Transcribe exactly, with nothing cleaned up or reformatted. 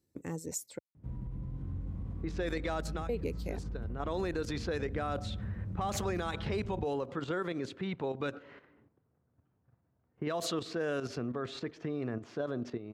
as a strength. He say that God's not consistent. Not only does he say that God's possibly not capable of preserving his people, but he also says in verse sixteen and seventeen,